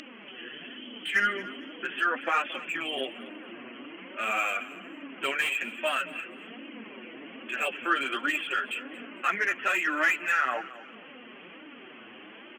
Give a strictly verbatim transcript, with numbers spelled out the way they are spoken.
to the Zero Fossil Fuel uh, donation fund to help further the research. I'm going to tell you right now,